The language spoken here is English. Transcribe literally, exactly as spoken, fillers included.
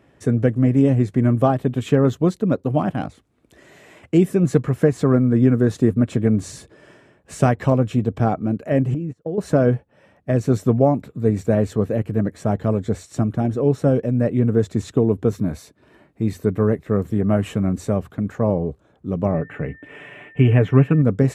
In big media, he's been invited to share his wisdom at the White House. Ethan's a professor in the University of Michigan's psychology department, and he's also, as is the wont these days with academic psychologists sometimes, also in that university school of business. He's the director of the Emotion and Self-Control Laboratory. He has written the best